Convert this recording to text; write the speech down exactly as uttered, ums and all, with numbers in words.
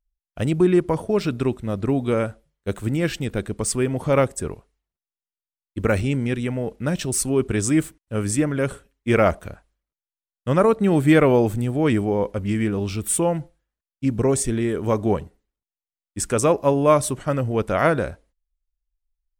Они были похожи друг на друга, как внешне, так и по своему характеру. Ибрагим, мир ему, начал свой призыв в землях Ирака. Но народ не уверовал в него, его объявили лжецом и бросили в огонь. И сказал Аллах, субханаху ва тааля: